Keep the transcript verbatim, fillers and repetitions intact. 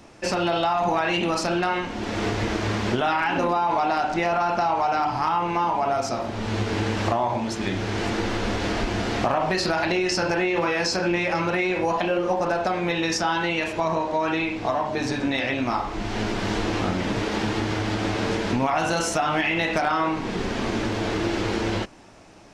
सल्लल्लाहु अलैहि वसल्लम ला अदवा वला तियाराता वला हामा वला सब, रवाहु मुस्लिम। रब्बि इश्रह ली सदरी व यस्सिर ली अमरी वहलुल उक़दतम मिन लिसानी यफ़क़हू क़ौली रब्बि ज़िदनी इल्मा। मुअज़्ज़ज़ सामिईन कराम,